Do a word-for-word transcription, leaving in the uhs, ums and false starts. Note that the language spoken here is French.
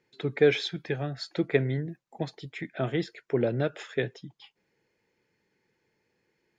Le stockage souterrain Stockamine constitue un risque pour la nappe phréatique.